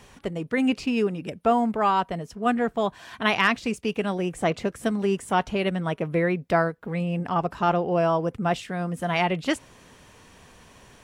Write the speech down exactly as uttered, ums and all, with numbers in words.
Then they bring it to you and you get bone broth and it's wonderful. And I actually, speaking of leeks, I took some leeks, sauteed them in like a very dark green avocado oil with mushrooms. And I added just